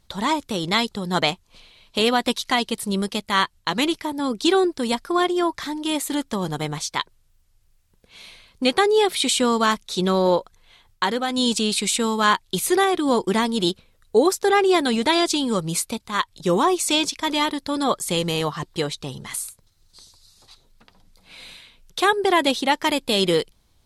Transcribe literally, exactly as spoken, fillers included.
捉えていないと述べ、平和的解決に向けたアメリカの議論と役割を歓迎すると述べました。ネタニヤフ首相は昨日、アルバニージー首相はイスラエルを裏切り、オーストラリアのユダヤ人を見捨てた弱い政治家であるとの声明を発表しています。キャンベラで開かれている